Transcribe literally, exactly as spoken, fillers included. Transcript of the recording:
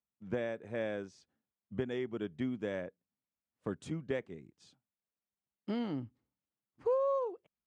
that has been able to do that for two decades. Mm. Woo!